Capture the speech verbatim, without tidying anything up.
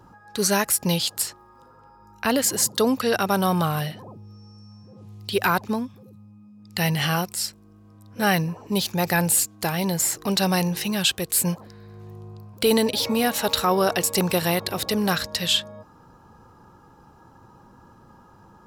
Du sagst nichts. Alles ist dunkel, aber normal. Die Atmung, dein Herz, nein, nicht mehr ganz deines unter meinen Fingerspitzen, denen ich mehr vertraue als dem Gerät auf dem Nachttisch.